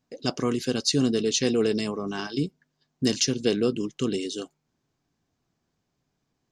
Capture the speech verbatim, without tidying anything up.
la proliferazione delle cellule neuronali nel cervello adulto leso.